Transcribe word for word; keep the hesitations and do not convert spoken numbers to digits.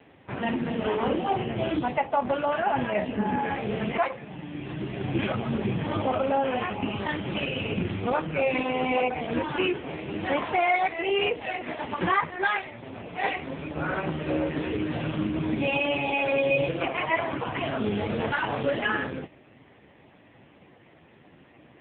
Macam Toblerone ya. Kan? Toblerone. Oke. Reset, please. Last night. Yeay.